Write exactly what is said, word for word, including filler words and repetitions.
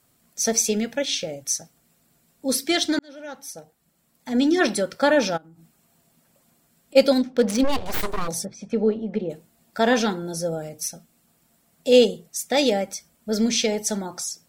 Со всеми прощается. Успешно нажраться, а меня ждет Каражан. Это он в подземелье собрался в сетевой игре. Каражан называется. Эй, стоять, возмущается Макс.